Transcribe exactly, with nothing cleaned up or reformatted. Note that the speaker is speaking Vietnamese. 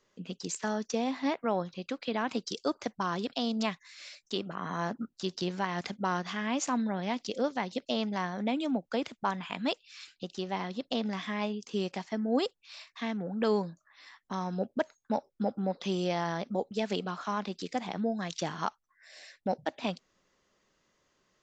Thì chị sơ chế hết rồi, thì trước khi đó thì chị ướp thịt bò giúp em nha. Chị bỏ chị chị vào thịt bò thái xong rồi á, chị ướp vào giúp em là nếu như một ký thịt bò nạm ấy thì chị vào giúp em là hai thìa cà phê muối, hai muỗng đường, ờ, một bít một một một thìa bột gia vị bò kho thì chị có thể mua ngoài chợ, một ít hạt